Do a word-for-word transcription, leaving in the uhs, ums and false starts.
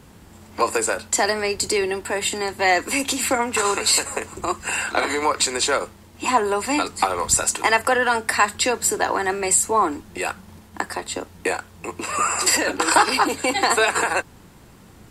What have they said? Telling me to do an impression of uh, Vicky from Geordie Shore. Have you been watching the show? Yeah, I love it. I, I'm obsessed with it. And I've got it on catch up so that when I miss one, yeah, I catch up. Yeah.